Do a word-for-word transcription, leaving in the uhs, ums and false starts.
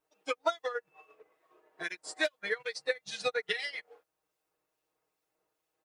delivered, and it's still the early stages of the game.